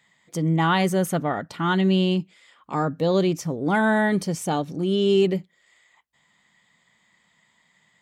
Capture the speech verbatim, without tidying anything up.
denies us of our autonomy, our ability to learn, to self-lead.